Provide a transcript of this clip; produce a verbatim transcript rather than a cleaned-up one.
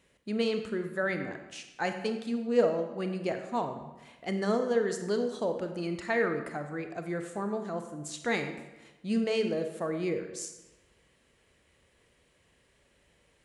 You may improve very much. I think you will when you get home. And though there is little hope of the entire recovery of your former health and strength, you may live for years.